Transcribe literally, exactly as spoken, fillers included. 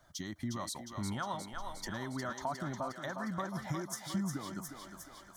J P Russell. Yellow. Today we are talking about Everybody Hates Hugo.